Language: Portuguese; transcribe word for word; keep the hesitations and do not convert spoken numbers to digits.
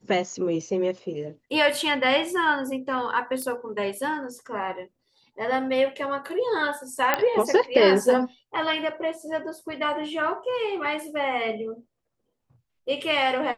Péssimo isso, hein, minha filha? E eu tinha dez anos, então a pessoa com dez anos, Clara, ela meio que é uma criança, sabe? Com Essa criança, certeza. ela ainda precisa dos cuidados de alguém mais velho. E que era o